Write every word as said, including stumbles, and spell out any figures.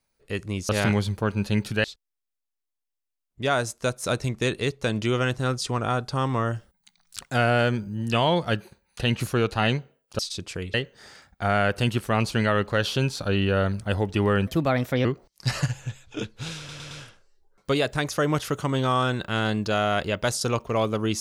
it needs. That's yeah. the most important thing today. Yeah, that's I think that it. Then, do you have anything else you want to add, Tom? Or um, no, I thank you for your time. That's a treat. Uh, thank you for answering our questions. I um, I hope they weren't too boring for you. But yeah, thanks very much for coming on, and uh, yeah, best of luck with all the research.